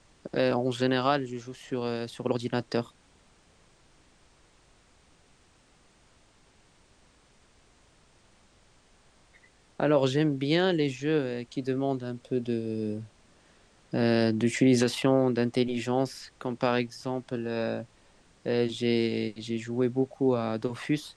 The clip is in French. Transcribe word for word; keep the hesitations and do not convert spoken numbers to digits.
Euh, en général, je joue sur, euh, sur l'ordinateur. Alors, j'aime bien les jeux euh, qui demandent un peu de, euh, d'utilisation d'intelligence, comme par exemple, euh, euh, j'ai, j'ai joué beaucoup à Dofus.